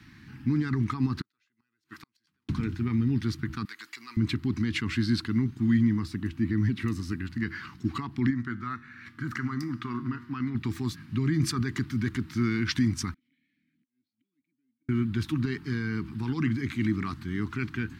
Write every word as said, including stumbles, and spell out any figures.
Nu ne aruncam atât și mai respectam sistemul care trebuia mai mult respectat decât când am început meciul și zis că nu cu inima să câștige meciul ăsta, să câștige cu capul limpede, dar cred că mai mult, mai, mai mult a fost dorința decât, decât știința. Destul de e, valoric de echilibrate. Eu cred că